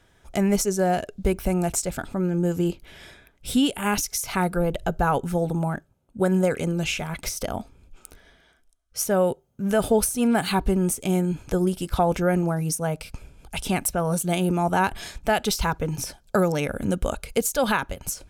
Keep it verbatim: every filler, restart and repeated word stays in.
and this is a big thing that's different from the movie, he asks Hagrid about Voldemort when they're in the shack still. So the whole scene that happens in the Leaky Cauldron where he's like, I can't spell his name, all that, that just happens earlier in the book. It still happens,